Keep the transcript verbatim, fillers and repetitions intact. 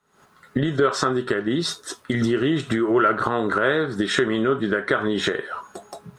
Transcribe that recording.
Leader syndicaliste, il dirige du haut la grande grève des cheminots du Dakar-Niger.